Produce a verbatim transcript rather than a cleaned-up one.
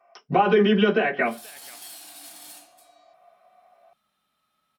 Vado in biblioteca.